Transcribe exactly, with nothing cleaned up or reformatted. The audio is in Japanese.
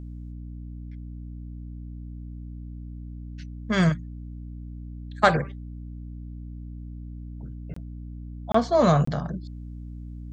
うん。春。あ、そうなんだ。